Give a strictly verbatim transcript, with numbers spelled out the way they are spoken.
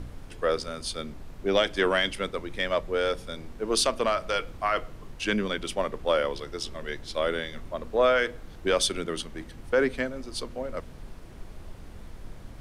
presidents, and we liked the arrangement that we came up with, and it was something I, that I genuinely just wanted to play. I was like, this is going to be exciting and fun to play. We also knew there was going to be confetti cannons at some point. I